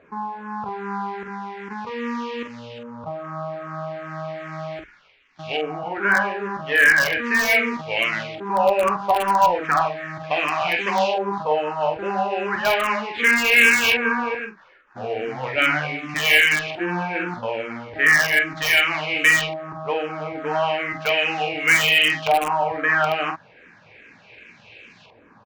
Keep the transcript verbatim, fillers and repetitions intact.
无人也听魂作草场，抬手所不扬去。无人天使从天降临，荣光周围照亮。